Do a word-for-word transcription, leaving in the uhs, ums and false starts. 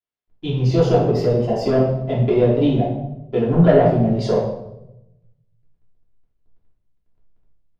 Inició su especialización en pediatría, pero nunca la finalizó.